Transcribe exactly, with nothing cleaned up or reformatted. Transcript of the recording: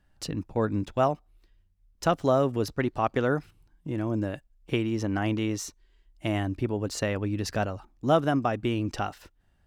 important? Well, tough love was pretty popular, you know, in the eighties and nineties. And people would say, well, you just got to love them by being tough.